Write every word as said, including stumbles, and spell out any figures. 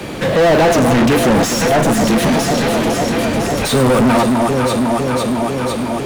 Yeah, that is the difference. That is the difference. So now.